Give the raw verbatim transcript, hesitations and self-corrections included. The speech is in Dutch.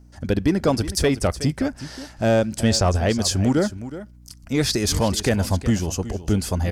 En bij de binnenkant heb je twee tactieken. Uh, tenminste had hij met zijn moeder. Eerste is gewoon scannen van puzzels op, op punt van